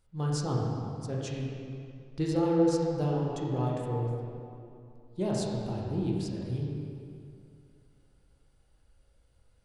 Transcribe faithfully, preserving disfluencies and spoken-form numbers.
My son, said she, desirest thou to ride forth? Yes, with thy leave, said he.